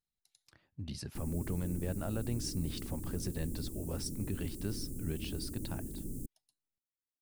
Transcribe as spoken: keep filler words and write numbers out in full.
Diese Vermutungen werden allerdings nicht vom Präsident des Obersten Gerichtes, Riches, geteilt.